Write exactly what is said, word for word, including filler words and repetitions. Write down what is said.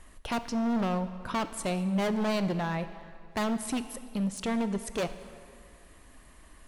Captain Nemo, Conseil, Ned Land and I found seats in the stern of the skiff.